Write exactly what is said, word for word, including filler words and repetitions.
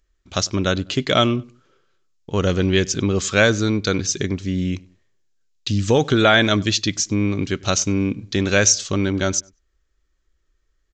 passt man da die Kick an. Oder wenn wir jetzt im Refrain sind, dann ist irgendwie die Vocal Line am wichtigsten und wir passen den Rest von dem ganzen